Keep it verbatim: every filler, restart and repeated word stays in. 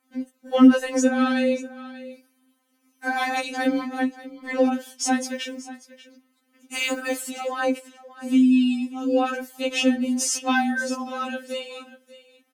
One of the things that I, I, I, I, I read a lot of science fiction, science fiction, and I feel like the, a lot of fiction inspires a lot of the